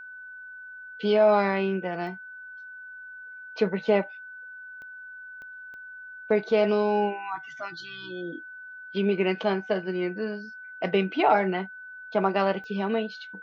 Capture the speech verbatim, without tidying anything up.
Pior ainda, né? Tipo, porque, porque no, a questão de, de imigrantes lá nos Estados Unidos é bem pior, né? Que é uma galera que realmente, tipo,